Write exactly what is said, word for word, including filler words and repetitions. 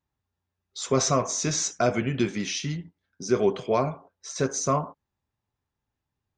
soixante-six avenue de Vichy, zéro trois, sept cents